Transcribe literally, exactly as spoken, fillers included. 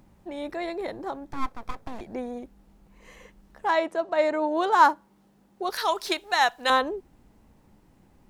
นี่ก็ยังเห็นทำตาปกติดีใครจะไปรู้ล่ะว่าเขาคิดแบบนั้น